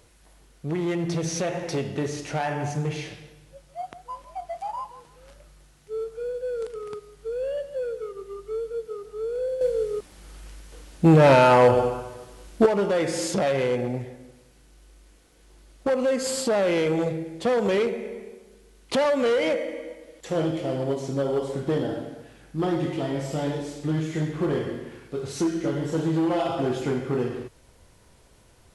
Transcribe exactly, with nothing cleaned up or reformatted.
We intercepted this transmission. Now, what are they saying? What are they saying? Tell me. Tell me! Tony Clanger wants to know what's for dinner. Major Clanger's saying it's blue string pudding, but the soup dragon says he's all out of blue string pudding.